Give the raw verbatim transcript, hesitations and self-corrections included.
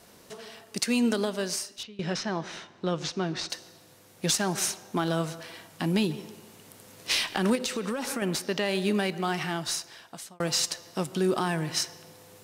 Between the lovers she herself loves most, yourself, my love, and me, and which would reference the day you made my house a forest of blue iris.